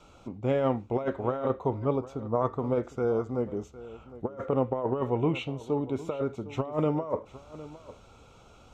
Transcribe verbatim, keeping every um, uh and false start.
Damn black radical militant Malcolm X ass niggas rapping about revolution, so we decided to drown him out.